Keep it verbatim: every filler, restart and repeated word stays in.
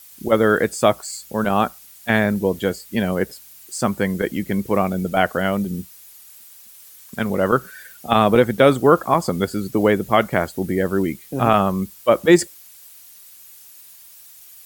whether it sucks or not, and we'll just, you know, it's something that you can put on in the background and and whatever. Uh, but if it does work, awesome. This is the way the podcast will be every week. Mm-hmm. Um, but basically,